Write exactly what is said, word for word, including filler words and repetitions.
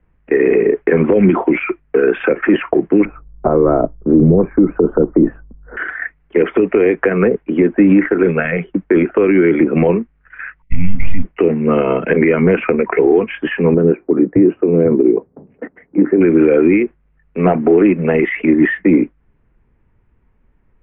ε, ενδόμηχους ε, σαφείς σκοπούς, αλλά δημόσιους ασαφείς. Και αυτό το έκανε γιατί ήθελε να έχει περιθώριο ελιγμών των ε, ενδιαμέσων εκλογών στις Ηνωμένες Πολιτείες τον Νοέμβριο. Ήθελε δηλαδή να μπορεί να ισχυριστεί